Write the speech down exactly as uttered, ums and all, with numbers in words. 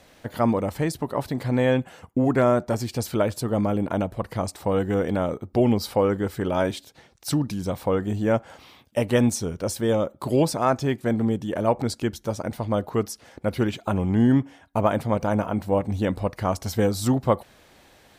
Instagram oder Facebook auf den Kanälen oder dass ich das vielleicht sogar mal in einer Podcast-Folge, in einer Bonusfolge vielleicht zu dieser Folge hier ergänze. Das wäre großartig, wenn du mir die Erlaubnis gibst, das einfach mal kurz, natürlich anonym, aber einfach mal deine Antworten hier im Podcast. Das wäre super